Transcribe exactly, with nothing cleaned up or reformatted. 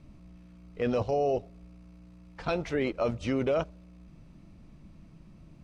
in the whole country of Judah.